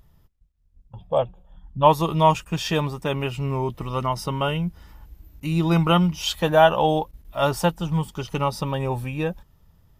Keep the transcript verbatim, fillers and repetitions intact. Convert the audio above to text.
Faz parte. Nós, nós crescemos até mesmo no outro da nossa mãe e lembramos-nos, se calhar, ou a certas músicas que a nossa mãe ouvia,